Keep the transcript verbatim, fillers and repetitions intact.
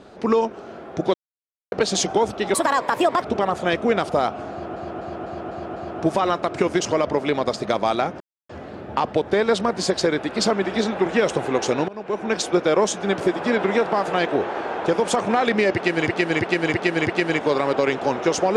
που έπεσε, σηκώθηκε και τα δύο μπακ του Παναθηναϊκού είναι αυτά που βάλαν τα πιο δύσκολα προβλήματα στην Καβάλα. Αποτέλεσμα της εξαιρετικής αμυντικής λειτουργίας των φιλοξενούμενων που έχουν εξουδετερώσει την επιθετική λειτουργία του Παναθηναϊκού. Και εδώ ψάχνουν άλλη μια επικίνδυνη, επικίνδυνη, επικίνδυνη, επικίνδυνη κόντρα με το Ριγκόν.